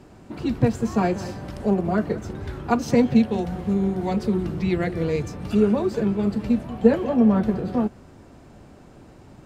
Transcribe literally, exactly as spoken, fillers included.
Keep pesticides on the market are the same people who want to deregulate G M Os and want to keep them on the market as well.